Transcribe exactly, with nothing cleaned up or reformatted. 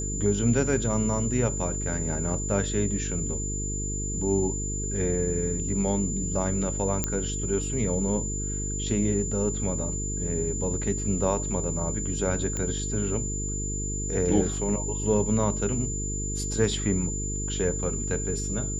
Gözümde de canlandı yaparken yani. Hatta şey düşündüm. Bu e, limon lime'la falan karıştırıyorsun ya onu şeyi dağıtmadan e, balık etini dağıtmadan abi güzelce karıştırırım. E, Of. Sonra buzdolabına atarım. Streç film şey yaparım tepesine.